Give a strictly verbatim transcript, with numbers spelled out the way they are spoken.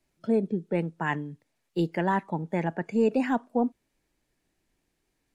เคลมถึกแบ่งปันเอกราชของแต่ละประเทศได้รับความ